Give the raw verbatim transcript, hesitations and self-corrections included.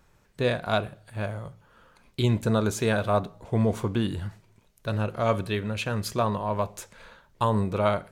Det är eh, internaliserad homofobi. Den här överdrivna känslan av att andra